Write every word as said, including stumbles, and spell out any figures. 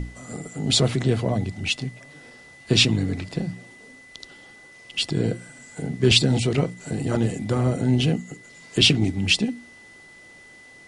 misafirliğe falan gitmiştik. Eşimle birlikte. İşte beşten sonra, yani daha önce eşim gitmişti.